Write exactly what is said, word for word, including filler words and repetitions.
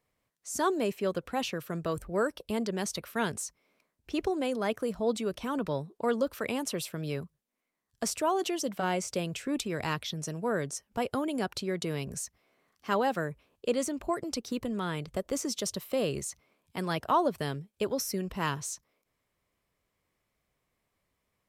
Some may feel the pressure from both work and domestic fronts. People may likely hold you accountable or look for answers from you. Astrologers advise staying true to your actions and words by owning up to your doings. However, it is important to keep in mind that this is just a phase, and like all of them, it will soon pass.